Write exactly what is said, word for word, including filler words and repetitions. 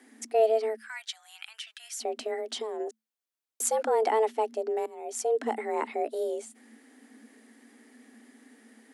greeted her cordially and introduced her to her chums. Simple and unaffected manners soon put her at her ease.